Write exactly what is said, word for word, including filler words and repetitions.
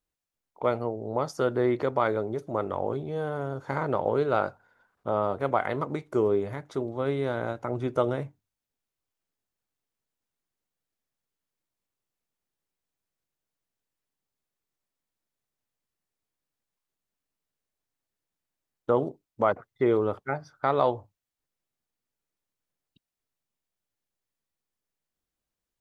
Quang Hùng Master D, cái bài gần nhất mà nổi ờ, khá nổi là ờ, cái bài Ánh mắt biết cười hát chung với ờ, Tăng Duy Tân ấy. Đúng, bài Thất Chiều là khá khá lâu.